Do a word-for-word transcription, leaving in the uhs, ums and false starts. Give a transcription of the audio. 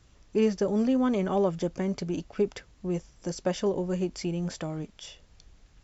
It is the only one in all of Japan to be equipped with the special overhead seating storage.